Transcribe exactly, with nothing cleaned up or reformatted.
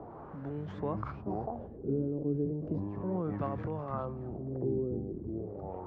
Bonsoir. Euh, alors j'avais une question euh, par rapport à, euh, au, euh,